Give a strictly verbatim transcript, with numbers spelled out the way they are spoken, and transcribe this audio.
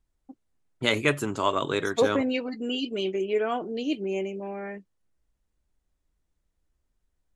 Yeah, he gets into all that later too. Hoping you would need me, but you don't need me anymore.